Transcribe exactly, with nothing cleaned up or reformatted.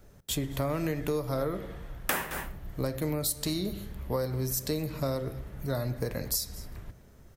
She turned into her Lycomyste while visiting her grandparents.